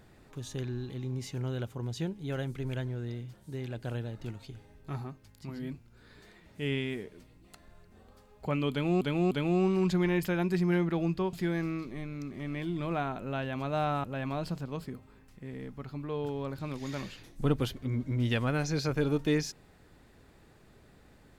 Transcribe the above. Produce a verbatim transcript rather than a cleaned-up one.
pues el, el inicio, ¿no?, de la formación, y ahora en primer año de, de la carrera de teología. Ajá, sí, muy sí. bien. Eh, cuando tengo, tengo, tengo un, un seminarista delante, siempre me pregunto en, en, en él, ¿no?, la, la, llamada, la llamada al sacerdocio. Eh, por ejemplo, Alejandro, cuéntanos. Bueno, pues mi llamada a ser sacerdote es